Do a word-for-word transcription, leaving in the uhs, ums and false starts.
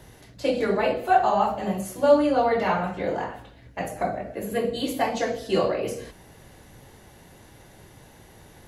Take your right foot off and then slowly lower down with your left. That's perfect. This is an eccentric heel raise.